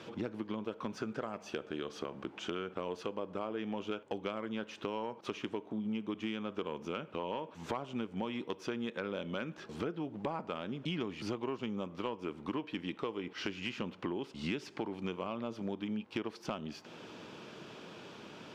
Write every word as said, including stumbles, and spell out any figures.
Jak wygląda koncentracja tej osoby? Czy ta osoba dalej może ogarniać to, co się wokół niego dzieje na drodze? To ważny w mojej ocenie element. Według badań ilość zagrożeń na drodze w grupie wiekowej sześćdziesiąt plus jest porównywalna z młodymi kierowcami.